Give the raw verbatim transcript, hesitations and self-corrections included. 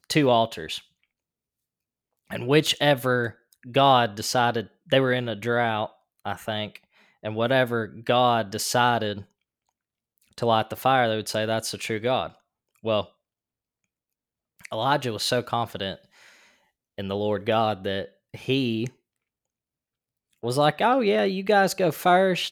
two altars. And whichever God decided, they were in a drought, I think, and whatever God decided to light the fire, they would say that's the true God. Well, Elijah was so confident in the Lord God that he was like, oh yeah, you guys go first.